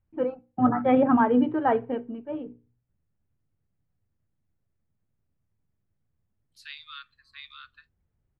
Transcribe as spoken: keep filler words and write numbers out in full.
Free होना चाहिए, हमारी भी तो लाइफ है अपनी पे ही। सही बात है, सही बात है।